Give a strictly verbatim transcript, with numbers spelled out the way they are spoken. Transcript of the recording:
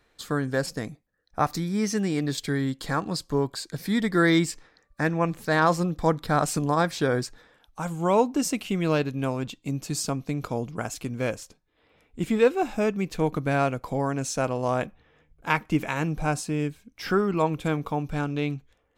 for investing. After years in the industry, countless books, a few degrees, and one thousand podcasts and live shows, I've rolled this accumulated knowledge into something called Rask Invest. If you've ever heard me talk about a core and a satellite, active and passive, true long-term compounding,